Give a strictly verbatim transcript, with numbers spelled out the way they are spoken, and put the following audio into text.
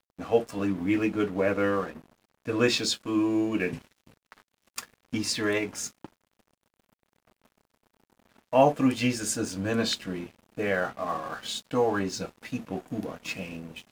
and hopefully really good weather and delicious food and Easter eggs. All through Jesus' ministry, there are stories of people who are changed.